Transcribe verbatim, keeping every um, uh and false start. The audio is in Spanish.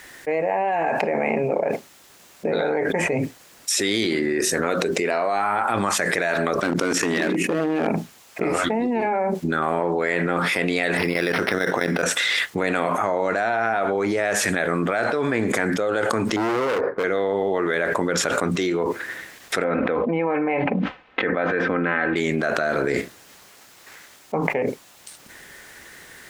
Era tremendo, ¿vale? De verdad que sí. Sí, se no te tiraba a masacrar, no tanto a enseñar. Sí, señor. Sí, señor. No, bueno, genial, genial eso que me cuentas. Bueno, ahora voy a cenar un rato. Me encantó hablar contigo. Espero volver a conversar contigo pronto. Igualmente. Que pases una linda tarde. Ok.